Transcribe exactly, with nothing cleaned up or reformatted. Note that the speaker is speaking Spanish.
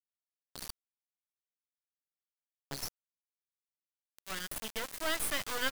Bueno, si yo fuese una